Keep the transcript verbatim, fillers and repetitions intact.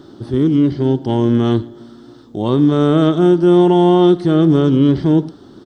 في الحطمة وما أدراك ما الحطمة